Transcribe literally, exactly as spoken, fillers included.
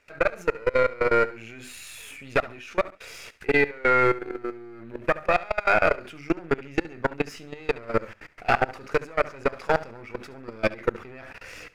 À la base, euh, je suis ardéchois et euh, mon papa toujours me lisait des bandes dessinées euh, à, entre treize heures et treize heures trente avant que je retourne à l'école primaire.